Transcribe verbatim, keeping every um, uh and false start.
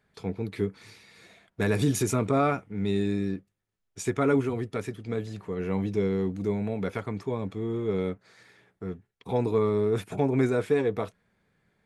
Tu te rends compte que bah, la ville, c'est sympa, mais c'est pas là où j'ai envie de passer toute ma vie, quoi. J'ai envie de, au bout d'un moment, bah, faire comme toi un peu, euh, euh, prendre, euh, prendre mes affaires et partir